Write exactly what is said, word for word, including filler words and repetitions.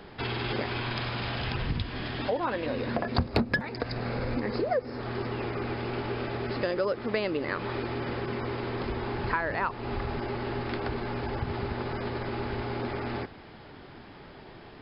Here. Hold on, Amelia. Right. There she is. She's going to go look for Bambi now. Tired out.